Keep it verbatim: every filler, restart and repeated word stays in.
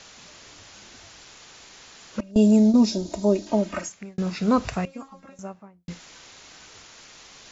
Мне не нужен твой образ, мне нужно твое образование.